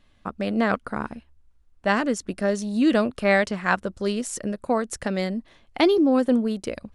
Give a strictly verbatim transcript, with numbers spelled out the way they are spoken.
Bob made an outcry. That is because you don't care to have the police and the courts come in any more than we do.